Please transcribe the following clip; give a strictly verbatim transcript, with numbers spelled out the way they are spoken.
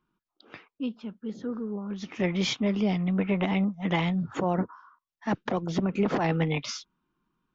Each episode was traditionally animated and ran for approximately five minutes.